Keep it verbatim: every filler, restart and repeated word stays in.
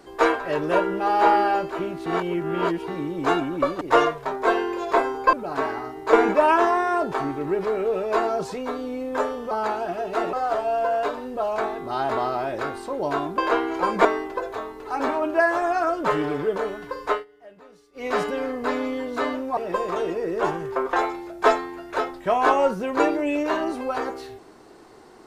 and let my peach leave me sweet. Down, down to the river, I'll see you bye, bye, bye, bye, bye. So long. I'm, I'm going down to the river, and this is the reason why. 'Cause the river is wet.